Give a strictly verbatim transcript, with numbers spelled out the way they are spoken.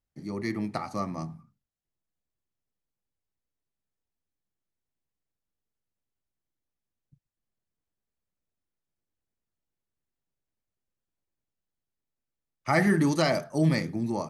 有这种打算吗？还是留在欧美工作？